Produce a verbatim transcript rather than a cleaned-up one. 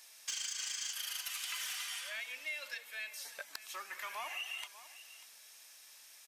Yeah, you nailed it, Vince. Starting to come up?